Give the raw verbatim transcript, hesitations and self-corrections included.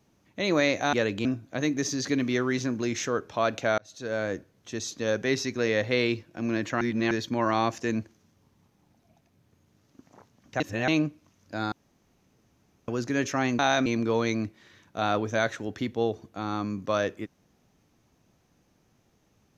Anyway, uh, yet again, I think this is going to be a reasonably short podcast. Uh, just uh, basically a, hey, I'm going to try to do this more often. Thing. Uh, I was going to try and get a game going uh, with actual people, um, but it